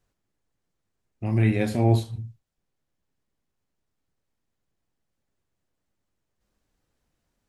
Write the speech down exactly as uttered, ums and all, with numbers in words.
No, hombre, ya somos,